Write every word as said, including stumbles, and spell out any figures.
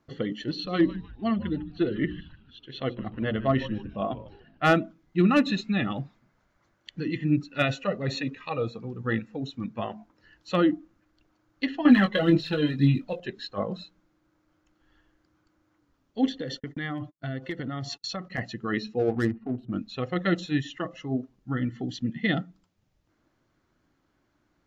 features. So what I'm going to do is just open up an elevation of the bar. Um, you'll notice now that you can uh, straight away see colours on all the reinforcement bar. So if I now go into the object styles, Autodesk have now uh, given us subcategories for reinforcement. So if I go to structural reinforcement here,